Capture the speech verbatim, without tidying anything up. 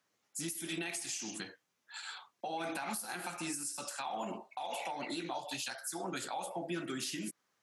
siehst du die nächste Stufe. Und da musst du einfach dieses Vertrauen aufbauen, eben auch durch Aktion, durch Ausprobieren, durch Hilfe.